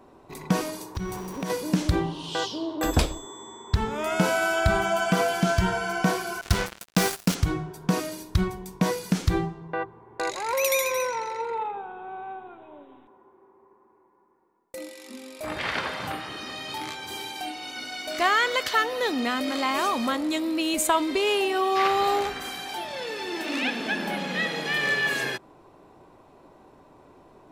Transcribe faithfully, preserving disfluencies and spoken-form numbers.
ครั้งหนึ่งนานมาแล้วมันยังมีซอมบี้อยู่